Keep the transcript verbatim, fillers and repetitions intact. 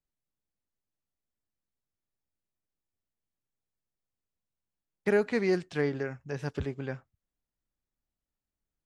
Creo que vi el tráiler de esa película.